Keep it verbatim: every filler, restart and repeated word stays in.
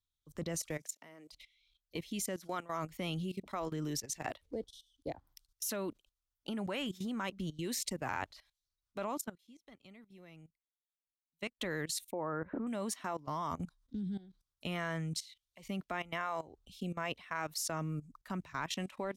of the districts. And if he says one wrong thing, he could probably lose his head. Which, yeah. So in a way, he might be used to that. But also, he's been interviewing victors for who knows how long. Mm-hmm. And I think by now, he might have some compassion towards